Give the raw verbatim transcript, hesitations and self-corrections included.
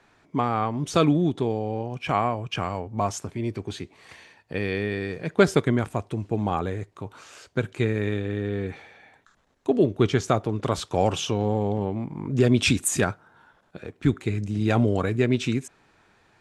Ma un saluto, ciao, ciao, basta, finito così. Ehm, è questo che mi ha fatto un po' male, ecco, perché comunque c'è stato un trascorso, mhmm, di amicizia, ehm, più che di amore, di amicizia.